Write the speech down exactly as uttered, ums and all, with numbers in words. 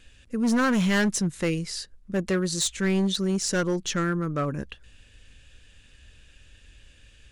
It was not a handsome face, but there was a strangely subtle charm about it.